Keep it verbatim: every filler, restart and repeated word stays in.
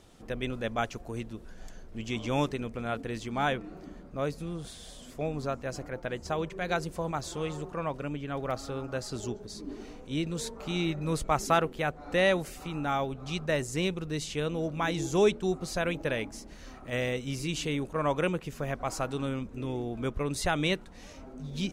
Também no debate ocorrido no dia de ontem, no plenário treze de maio, nós nos fomos até a Secretaria de Saúde pegar as informações do cronograma de inauguração dessas U P As. E nos, que nos passaram que até o final de dezembro deste ano, mais oito U P As serão entregues. É, existe aí um cronograma que foi repassado no, no meu pronunciamento de